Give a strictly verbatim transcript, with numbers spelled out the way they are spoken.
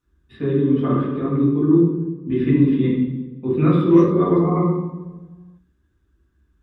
مثالي ومش عارف الكلام ده كله بيفيدني في ايه. وفي نفس الوقت بقى بعرف